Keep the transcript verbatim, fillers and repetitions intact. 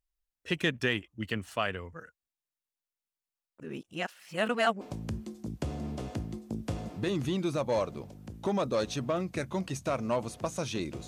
Pick a date. We can fight over it. Bem-vindos a bordo. Como a Deutsche Bahn quer conquistar novos passageiros?